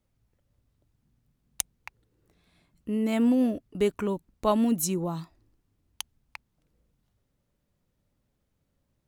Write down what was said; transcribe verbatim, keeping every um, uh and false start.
Nnɛmu beklok pɔ́ mujiwa.